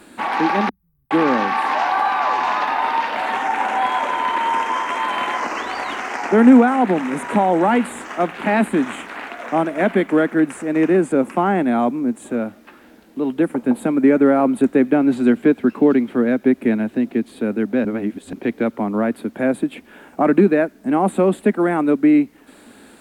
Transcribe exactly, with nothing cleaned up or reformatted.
The Indiana girls. Their new album is called Rites of Passage on Epic Records, and it is a fine album. It's uh, a little different than some of the other albums that they've done. This is their fifth recording for Epic, and I think it's uh, their best. They've picked up on Rites of Passage. Ought to do that. And also, stick around. There'll be